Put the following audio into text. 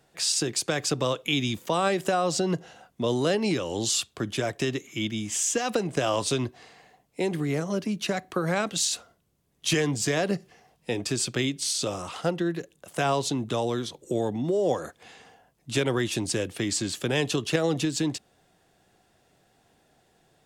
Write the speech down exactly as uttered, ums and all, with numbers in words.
expects about eighty-five thousand, millennials projected eighty-seven thousand, and reality check perhaps, Gen Z anticipates one hundred thousand dollars or more. Generation Z faces financial challenges in